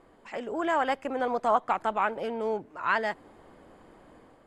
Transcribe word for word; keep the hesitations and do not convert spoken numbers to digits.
الأولى، ولكن من المتوقع طبعا أنه على